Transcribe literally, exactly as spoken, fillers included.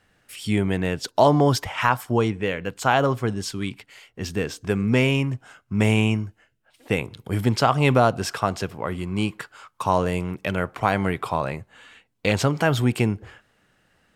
few minutes, almost halfway there. The title for this week is this: the main, main thing. We've been talking about this concept of our unique calling and our primary calling. And sometimes we can